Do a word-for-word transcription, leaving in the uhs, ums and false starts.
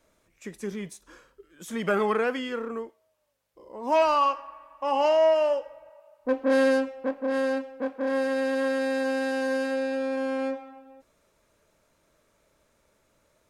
či chci říct slíbenou revírnu. Hola, aho!